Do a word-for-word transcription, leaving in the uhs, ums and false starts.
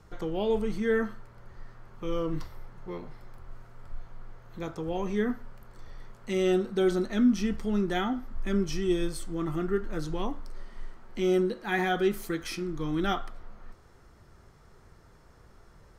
The wall over here. Um, well, I got the wall here, and there's an M G pulling down. M G is one hundred as well, and I have a friction going up.